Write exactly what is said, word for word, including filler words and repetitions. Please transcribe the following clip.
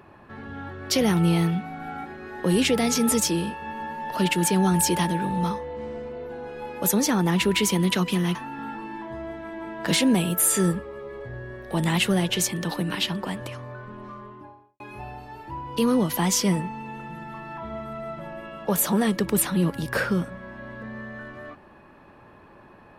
这两年我一直担心自己会逐渐忘记他的容貌，我总想要拿出之前的照片来看，可是每一次我拿出来之前都会马上关掉，因为我发现我从来都不曾有一刻